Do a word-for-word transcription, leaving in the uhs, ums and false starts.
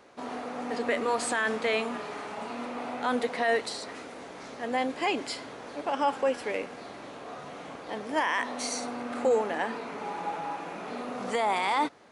A little bit more sanding, undercoat, and then paint. We're about halfway through. And that corner there